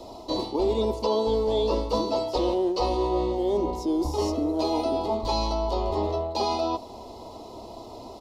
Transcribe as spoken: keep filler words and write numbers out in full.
waiting for the rain to turn into snow.